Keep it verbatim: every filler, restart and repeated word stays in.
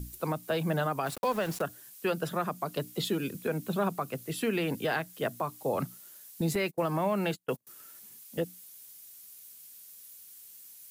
odottamatta ihminen avaisi ovensa, työntäisi rahapaketti, syli, työntäisi rahapaketti syliin ja äkkiä pakoon. Niin se ei kuulemma onnistu. Et